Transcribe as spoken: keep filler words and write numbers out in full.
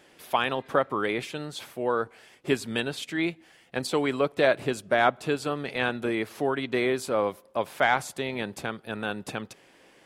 final preparations for his ministry. And so we looked at his baptism and the forty days of, of fasting and, temp- and then temptation.